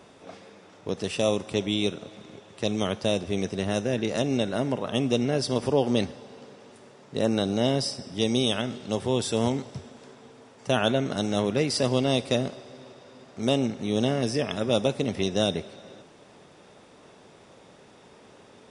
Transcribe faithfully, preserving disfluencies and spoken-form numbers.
وتشاور كبير كالمعتاد في مثل هذا، لأن الأمر عند الناس مفروغ منه، لأن الناس جميعا نفوسهم تعلم أنه ليس هناك من ينازع أبا بكر في ذلك.